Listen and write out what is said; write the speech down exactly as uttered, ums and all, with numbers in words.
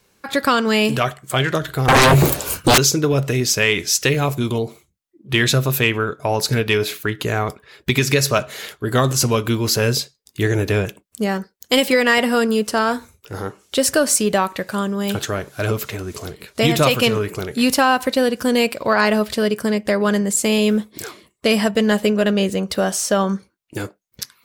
Doctor Conway. Doc, find your Doctor Conway. Listen to what they say. Stay off Google. Do yourself a favor. All it's going to do is freak you out. Because guess what? Regardless of what Google says, you're going to do it. Yeah. And if you're in Idaho and Utah, uh-huh. just go see Doctor Conway. That's right. Idaho Fertility Clinic. They Utah have taken Fertility Clinic. Utah Fertility Clinic or Idaho Fertility Clinic. They're one and the same. Yeah. They have been nothing but amazing to us. So, yeah.